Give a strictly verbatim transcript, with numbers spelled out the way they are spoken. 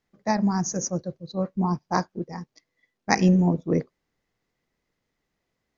در مؤسسات بزرگ موفق بودند و این موضوع